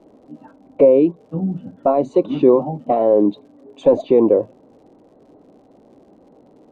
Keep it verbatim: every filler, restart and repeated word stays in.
gay, bisexual, and transgender.